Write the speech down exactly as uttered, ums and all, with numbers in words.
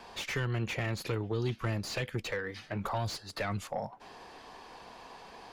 Sherman Chancellor Willy Brandt's secretary and caused his downfall.